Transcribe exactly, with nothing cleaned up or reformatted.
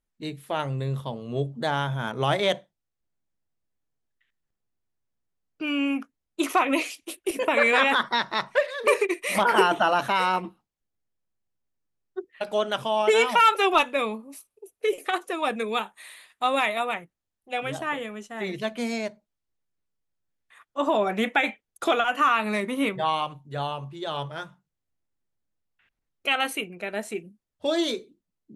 อีกฝั่งหนึ่งของมุกดาหารร้อยเอ็ดอืมอีกฝั่งหนึ่งอีกฝั่งหนึ่งแล้วกัน มหาสารคามสกลนครพี่เอ้าข้ามจังหวัดหนูพี่ข้ามจังหวัดหนูอ่ะเอาใหม่เอาใหม่ยังไม่ใช่ยังไม่ใช่ศรีสะเกษโอ้โหอันนี้ไปคนละทางเลยพี่หิมยอมยอมพี่ยอมอ่ะกาฬสินธุ์กาฬสินธุ์เฮ้ย